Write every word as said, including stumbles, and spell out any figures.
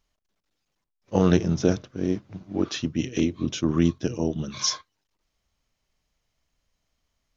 Only in that way would he be able to read the omens.